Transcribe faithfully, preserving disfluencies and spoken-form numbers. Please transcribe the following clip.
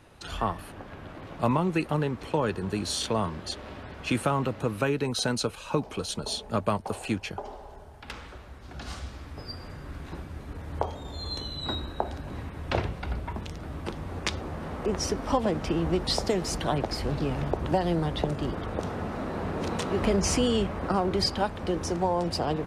Tough. Among the unemployed in these slums, she found a pervading sense of hopelessness about the future. It's the poverty which still strikes you here, very much indeed. You can see how destructed the walls are.